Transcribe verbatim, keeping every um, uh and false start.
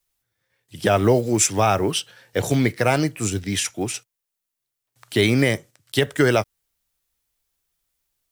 για λόγους βάρους έχουν μικράνει τους δίσκους και είναι και πιο ελαφρύ